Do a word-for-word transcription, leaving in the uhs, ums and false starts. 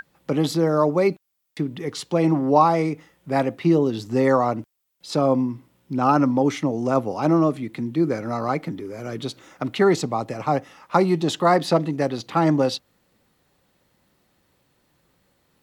But is there a way to explain why that appeal is there on some non-emotional level? I don't know if you can do that or not, or I can do that. I just, I'm curious about that, how how you describe something that is timeless.